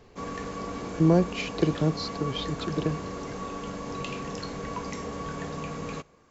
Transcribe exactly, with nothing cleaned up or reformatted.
матч тринадцатого сентября